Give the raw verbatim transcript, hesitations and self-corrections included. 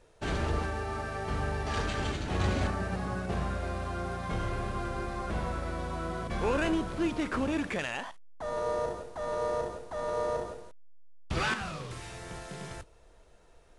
俺についてこれるかな？